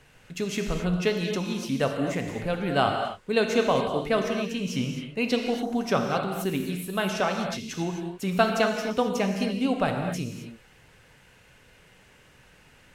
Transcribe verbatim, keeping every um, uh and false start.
就绪彭亨争议中议席的补选投票日了。为了确保投票顺利进行，内政部副部长纳杜斯里伊斯麦沙伊指出，警方将出动将近六百名警